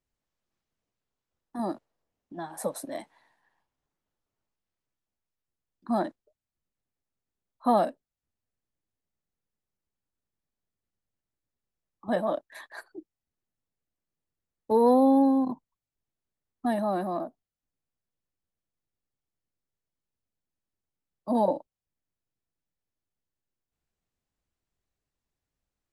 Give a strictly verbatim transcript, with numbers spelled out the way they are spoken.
はい。な、そうですね。はい。はい。はいはい。おー。はいはいはい。おー。